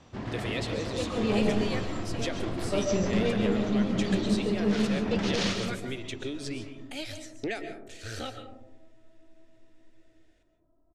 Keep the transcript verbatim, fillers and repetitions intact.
De V S geweest, jacuzzi. Jacuzzi, ja, dat heb ik. Ja, familie jacuzzi. Echt? Ja. Grappig.